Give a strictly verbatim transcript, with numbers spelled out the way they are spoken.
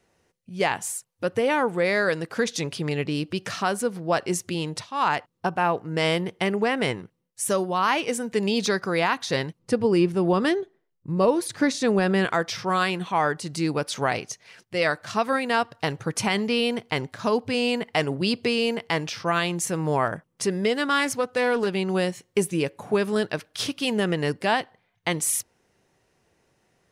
Yes, but they are rare in the Christian community because of what is being taught about men and women. So why isn't the knee-jerk reaction to believe the woman? Most Christian women are trying hard to do what's right. They are covering up and pretending and coping and weeping and trying some more. To minimize what they're living with is the equivalent of kicking them in the gut and